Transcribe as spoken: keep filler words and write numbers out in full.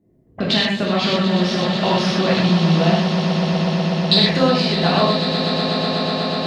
To często wasze rozmowy są oschłe i miłe, że ktoś pyta o